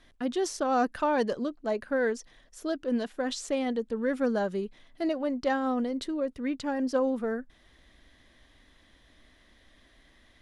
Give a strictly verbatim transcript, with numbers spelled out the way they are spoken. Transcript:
I just saw a car that looked like hers slip in the fresh sand at the river levee, and it went down and two or three times over.